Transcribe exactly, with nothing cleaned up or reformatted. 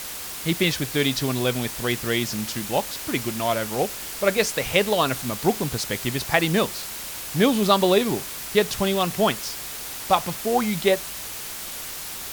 He finished with thirty-two and eleven with three threes and two blocks. Pretty good night overall. But I guess the headliner from a Brooklyn perspective is Patty Mills. Mills was unbelievable. He had twenty-one points. But before you get